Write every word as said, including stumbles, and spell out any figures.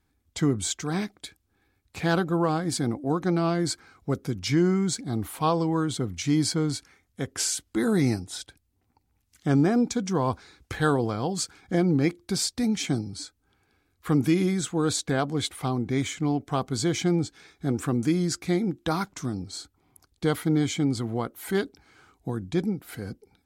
to abstract, categorize, and organize what the Jews and followers of Jesus experienced, and then to draw parallels and make distinctions. From these were established foundational propositions, and from these came doctrines, definitions of what fit or didn't fit